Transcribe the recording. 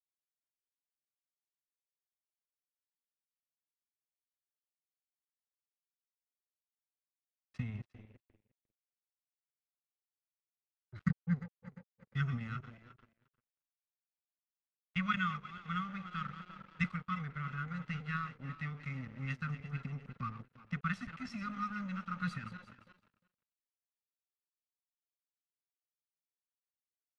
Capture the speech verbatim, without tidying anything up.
Sí, sí. Dios mío. Y bueno, bueno, Víctor, discúlpame, pero realmente ya me tengo que ir, voy a estar un poquito ocupado. ¿Te parece que sigamos hablando en otra ocasión?